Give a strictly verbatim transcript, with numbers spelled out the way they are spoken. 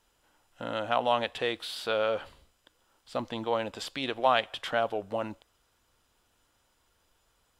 uh, how long it takes uh, something going at the speed of light to travel one